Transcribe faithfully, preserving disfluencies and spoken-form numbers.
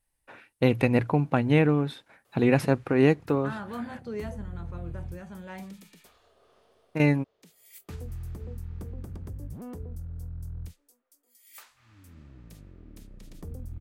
Eh, tener compañeros, salir a hacer proyectos. Ah, vos no estudiás en una facultad, estudiás online. En...